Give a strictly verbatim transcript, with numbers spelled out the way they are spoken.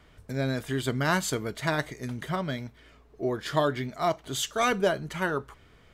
And then if there's a massive attack incoming or charging up, describe that entire